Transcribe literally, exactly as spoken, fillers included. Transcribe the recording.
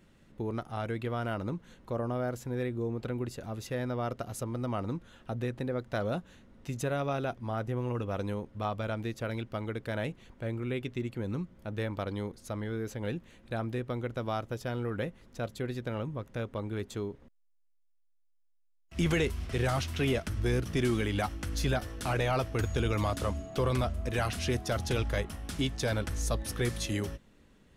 പൂർണ്ണ ആരോഗ്യവാനാണെന്നും കൊറോണ വൈറസിനെതിരെ ഗോമൂത്രം കുടിച്ച് അവശയായെന്ന വാർത്ത അസംബന്ധമാണെന്നും അദ്ദേഹത്തിന്റെ വക്താവ് തിജറാവാല മാധ്യമങ്ങളോട് പറഞ്ഞു. ബാബ രാംദേവ് ചടങ്ങിൽ പങ്കെടുക്കാനായി ബാംഗ്ലൂരിലേക്ക് തിരിക്കുമെന്നും അദ്ദേഹം പറഞ്ഞു. സമീപ ദിവസങ്ങളിൽ രാംദേവ് പങ്കെടുത്ത വാർത്താ ചാനലിലൂടെ ചർച്ചയുടെ ചിത്രങ്ങളും വക്താവ് പങ്കുവച്ചു. ഇവിടെ രാഷ്ട്രീയ വേർതിരിവുകളില്ല, ചില അടയാളപ്പെടുത്തലുകൾ മാത്രം. തുറന്ന രാഷ്ട്രീയ ചർച്ചകൾക്കായി ഈ ചാനൽ സബ്സ്ക്രൈബ് ചെയ്യൂ.